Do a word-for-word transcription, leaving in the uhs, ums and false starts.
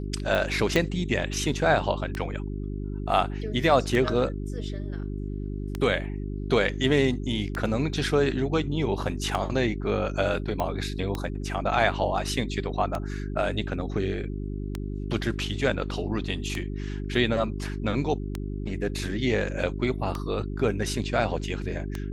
呃，首先第一点，兴趣爱好很重要啊，一定要结合自身的。对对，因为你可能就说，如果你有很强的一个呃对某个事情有很强的爱好啊、兴趣的话呢，呃，你可能会不知疲倦的投入进去，所以呢，能够你的职业呃规划和个人的兴趣爱好结合点。